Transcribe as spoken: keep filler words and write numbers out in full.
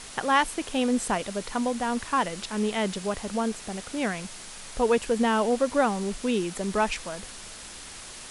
At last they came in sight of a tumble-down cottage on the edge of what had once been a clearing, but which was now overgrown with weeds and brushwood.